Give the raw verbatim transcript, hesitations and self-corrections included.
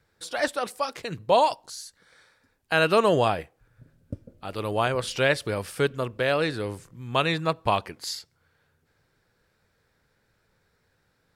Stressed our fucking box. And I don't know why. I don't know why we're stressed. We have food in our bellies, we have money in our pockets.